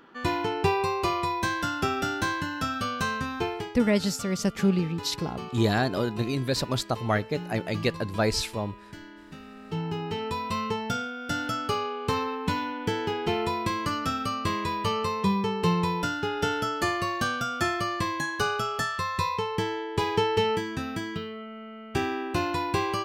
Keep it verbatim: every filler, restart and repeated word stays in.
To register sa Truly Rich Club. Yan. O nag-invest ako sa stock market. I, I get advice from